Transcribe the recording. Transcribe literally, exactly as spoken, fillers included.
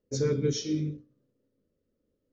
بشی